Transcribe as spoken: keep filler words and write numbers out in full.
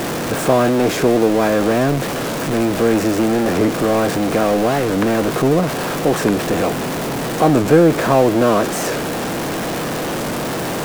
the fine mesh all the way around, bringing breezes in and the heat rise and go away, and now the cooler all seems to help. On the very cold nights,